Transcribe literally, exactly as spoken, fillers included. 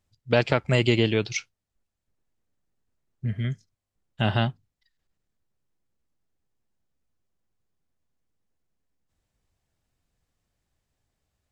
Belki aklına Ege geliyordur. Hı hı. Aha.